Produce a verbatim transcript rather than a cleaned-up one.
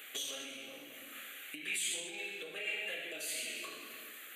spanino. Il vescovo Mirto Metta il basilico.